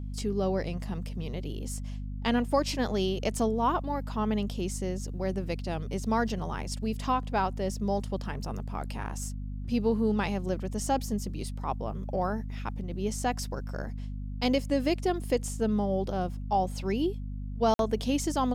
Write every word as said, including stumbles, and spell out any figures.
to lower income communities. And unfortunately, it's a lot more common in cases where the victim is marginalized. We've talked about this multiple times on the podcast. People who might have lived with a substance abuse problem or happen to be a sex worker. And if the victim fits the mold of all three, well, the case is almost